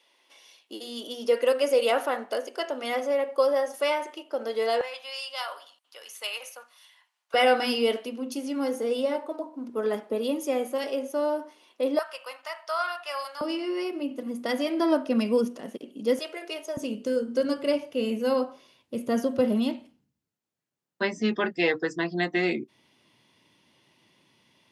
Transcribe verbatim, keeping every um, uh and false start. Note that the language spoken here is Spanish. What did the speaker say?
Y, y yo creo que sería fantástico también hacer cosas feas que cuando yo la vea yo diga, uy, yo hice eso. Pero me divertí muchísimo ese día como, como por la experiencia. Eso, eso es lo que cuenta todo lo que uno vive mientras está haciendo lo que me gusta. ¿Sí? Yo siempre pienso así. ¿Tú, tú no crees que eso está súper genial? Pues sí, porque pues imagínate